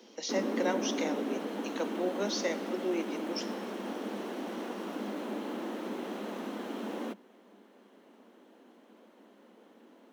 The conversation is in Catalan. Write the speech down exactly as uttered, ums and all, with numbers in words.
de set graus Kelvin i que puga ser produït industrialment.